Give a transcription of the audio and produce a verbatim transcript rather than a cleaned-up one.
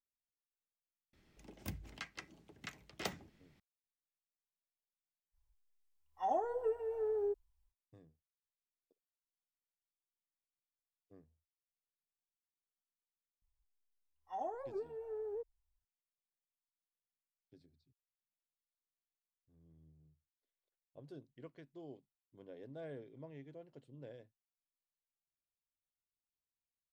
음, 음, 그지, 그지, 그지. 음, 아무튼 이렇게 또 뭐냐 옛날 음악 얘기도 하니까 좋네.